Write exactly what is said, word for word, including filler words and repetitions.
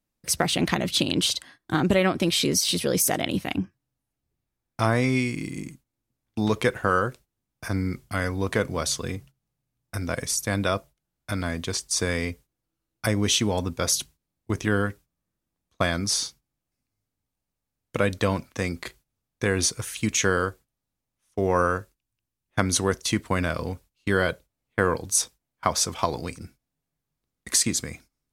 expression kind of changed. Um, but I don't think she's she's really said anything. I look at her and I look at Wesley and I stand up and I just say, I wish you all the best with your plans, but I don't think there's a future for Hemsworth two point oh here at Harold's House of Halloween. Excuse me.